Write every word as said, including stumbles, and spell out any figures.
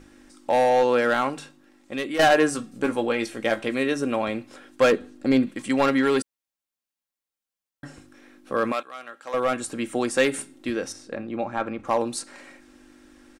all the way around. And it, yeah, it is a bit of a ways for gaffer tape. I mean, it is annoying, but I mean, if you want to be really for a mud run or color run just to be fully safe, do this, and you won't have any problems.